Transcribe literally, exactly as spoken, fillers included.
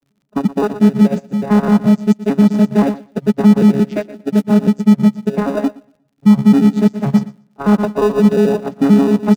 Систему создать, чтобы там выключать, чтобы там оценить справа. Все страшно. А по поводу автономного